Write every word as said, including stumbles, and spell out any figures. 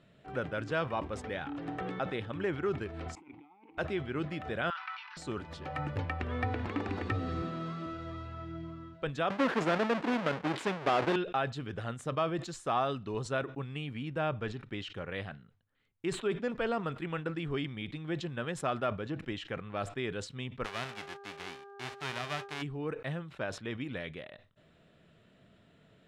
ਦਾ ਦਰਜਾ ਵਾਪਸ ਲਿਆ ਅਤੇ ਹਮਲੇ ਵਿਰੁੱਧ ਸਰਕਾਰ ਅਤੇ ਵਿਰੋਧੀ ਧਿਰਾਂ ਸੁਰਚ। ਪੰਜਾਬ ਦੇ ਖਜ਼ਾਨਾ ਮੰਤਰੀ ਮਨਪ੍ਰੀਤ ਸਿੰਘ ਬਾਦਲ ਅੱਜ ਵਿਧਾਨ ਸਭਾ ਵਿੱਚ ਸਾਲ ਦੋ ਹਜ਼ਾਰ ਉੱਨੀ ਵੀਹ ਦਾ ਬਜਟ ਪੇਸ਼ ਕਰ ਰਹੇ ਹਨ। ਇਸ ਤੋਂ ਇੱਕ ਦਿਨ ਪਹਿਲਾਂ ਮੰਤਰੀ ਮੰਡਲ ਦੀ ਹੋਈ ਮੀਟਿੰਗ ਵਿੱਚ ਨਵੇਂ ਸਾਲ ਦਾ ਬਜਟ ਪੇਸ਼ ਕਰਨ ਵਾਸਤੇ ਰਸਮੀ ਪ੍ਰਵਾਨਗੀ ਦਿੱਤੀ ਗਈ। ਇਸ ਤੋਂ ਇਲਾਵਾ ਕਈ ਹੋਰ ਅਹਿਮ ਫੈਸਲੇ ਵੀ ਲਏ ਗਏ।